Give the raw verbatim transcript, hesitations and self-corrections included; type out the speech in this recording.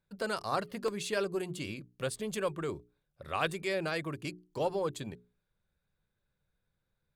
తన ఆర్థిక విషయాల గురించి ప్రశ్నించినప్పుడు రాజకీయ నాయకుడికి కోపం వచ్చింది.